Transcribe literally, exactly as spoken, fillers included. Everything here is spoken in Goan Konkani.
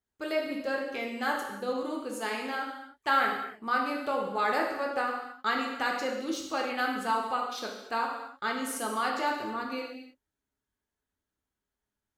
आपले भितर केन्नाच दवरूंक जायना ताण मागीर तो वाडत वता आनी ताचे दुश्परिणाम जावपाक शकता आनी समाजाक मागीर